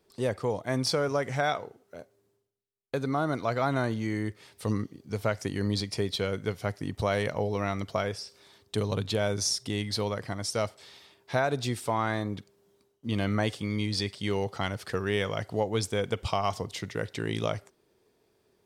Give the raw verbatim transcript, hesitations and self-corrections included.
Yeah, cool. And so like how at the moment, like I know you from the fact that you're a music teacher, the fact that you play all around the place, do a lot of jazz gigs, all that kind of stuff. How did you find, you know, making music your kind of career? Like what was the, the path or trajectory like?